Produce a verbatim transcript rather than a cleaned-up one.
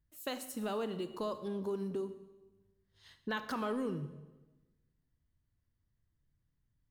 festival wey they call Ngondo na Cameroon.